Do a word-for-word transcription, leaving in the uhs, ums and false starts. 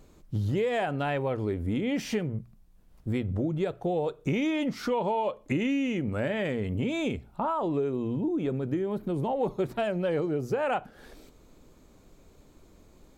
є найважливішим від будь-якого іншого імені. Алілуя! Ми дивимося знову на Елієзера.